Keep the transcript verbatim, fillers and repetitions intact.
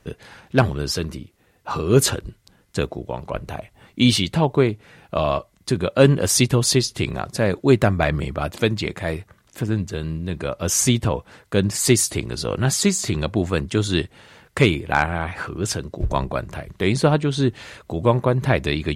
让我们的身体合成这谷胱甘肽，一起透过呃这个 N-acetylcysteine 啊，在胃蛋白酶把它分解开，分成那个 acetyl 跟 cysteine 的时候，那 cysteine 的部分就是可以来来合成谷胱甘肽，等于说它就是谷胱甘肽的一个